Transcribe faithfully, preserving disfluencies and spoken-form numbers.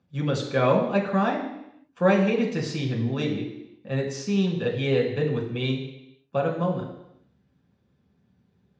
"You must go?" I cried, for I hated to see him leave, and it seemed that he had been with me but a moment.